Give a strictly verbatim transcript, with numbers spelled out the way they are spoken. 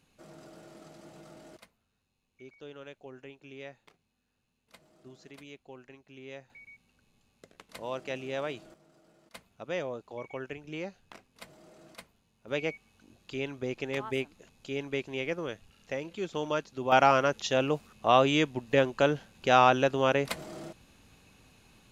एक तो इन्होंने कोल्ड ड्रिंक ली है, दूसरी भी एक कोल्ड ड्रिंक ली है, और क्या लिया है भाई? अबे एक और कोल्ड ड्रिंक ली है। अबे क्या केन बेकने बेक केन बेकनी है क्या तुम्हें? थैंक यू सो मच, दोबारा आना। चलो आओ ये बुड्ढे अंकल, क्या हाल है तुम्हारे?